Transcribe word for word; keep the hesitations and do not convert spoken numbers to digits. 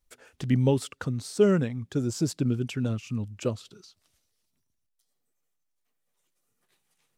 to be most concerning to the system of international justice.